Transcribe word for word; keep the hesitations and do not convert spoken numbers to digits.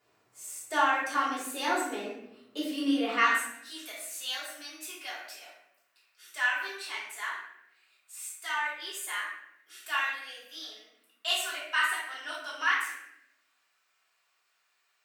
Star Thomas Salesman. If you need a house, he's the salesman to go to. Star Vincenza. Star Isa. Star Luidin. Eso le pasa con Loto Max